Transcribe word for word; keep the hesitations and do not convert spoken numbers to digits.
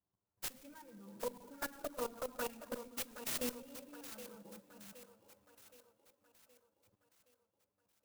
Settimane dopo, un altro corpo apparve e